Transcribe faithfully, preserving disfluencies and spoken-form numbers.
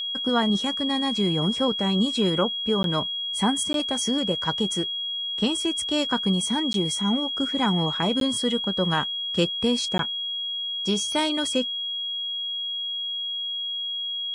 額はにひゃくななじゅうよんひょう対にじゅうろくひょうの賛成多数で可決。建設計画にさんじゅうさんおくフランを配分することが決定した。実際の設